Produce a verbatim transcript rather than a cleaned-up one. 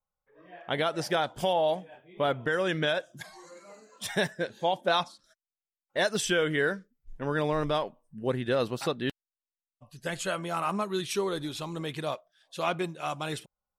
I got this guy, Paul, who I barely met, Paul Faust, at the show here, and we're going to learn about what he does. What's up, dude? Thanks for having me on. I'm not really sure what I do, so I'm going to make it up. So I've been, uh, my name's